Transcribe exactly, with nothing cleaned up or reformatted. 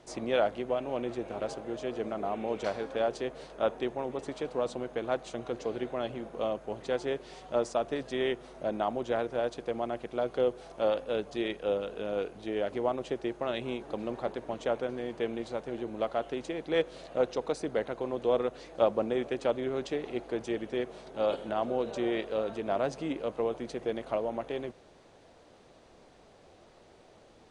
Senior આગેવાનો અને જે ધારાસભ્યો છે જેમના નામો જાહેર થયા છે તે પણ ઉપસ્થિત છે. થોડા સમય પહેલા જ શંકર ચૌધરી પણ અહીં પહોંચ્યા છે. સાથે જે નામો જાહેર થયા છે તેમાંના કેટલાક જે જે આગેવાનો છે તે પણ અહીં કમલમ ખાતે પહોંચ્યા હતા અને તેમની સાથે જે મુલાકાત થઈ છે. એટલે ચોક્કસથી બેઠકોનો દોર બંને રીતે ચાલી રહ્યો છે. એક જે રીતે નામો જે જે નારાજગી પ્રવૃત્તિ છે તેને ખાળવા માટે અને